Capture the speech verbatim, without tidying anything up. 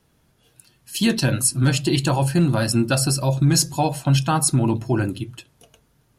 Viertens möchte ich darauf hinweisen, dass es auch Missbrauch von Staatsmonopolen gibt.